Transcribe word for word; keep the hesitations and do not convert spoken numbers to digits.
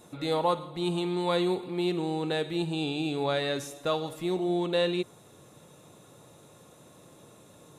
ربهم ويؤمنون به ويستغفرون